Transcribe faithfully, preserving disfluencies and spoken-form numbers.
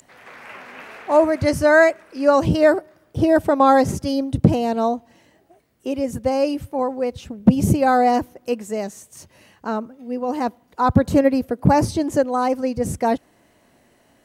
Over dessert, you'll hear, hear from our esteemed panel. It is they for which B C R F exists. Um, we will have opportunity for questions and lively discussion.